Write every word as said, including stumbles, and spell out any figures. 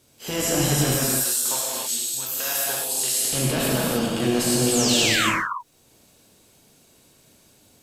His and his inventors' copies would therefore exist indefinitely in the simulation.